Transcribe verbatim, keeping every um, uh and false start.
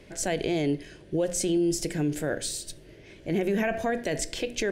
Outside in, what seems to come first? And have you had a part that's kicked your